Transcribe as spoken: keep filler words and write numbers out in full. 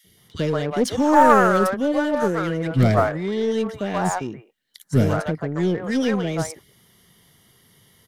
play like, "It's horror, it's whatever," you know, they keep it Right. really classy. So Right. it's like a real really nice